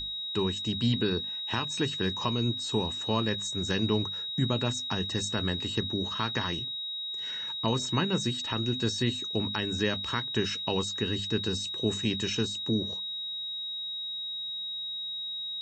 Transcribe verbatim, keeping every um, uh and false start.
durch die Bibel. Herzlich willkommen zur vorletzten Sendung über das alttestamentliche Buch Haggai. Aus meiner Sicht handelt es sich um ein sehr praktisch ausgerichtetes prophetisches Buch.